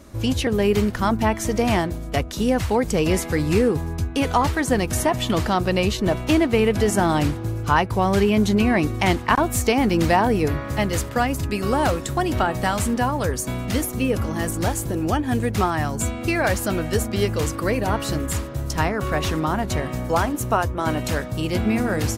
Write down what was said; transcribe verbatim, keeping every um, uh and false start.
feature-laden compact sedan, the Kia Forte is for you. It offers an exceptional combination of innovative design, high-quality engineering, and outstanding value, and is priced below twenty-five thousand dollars. This vehicle has less than one hundred miles. Here are some of this vehicle's great options: tire pressure monitor, blind spot monitor, heated mirrors,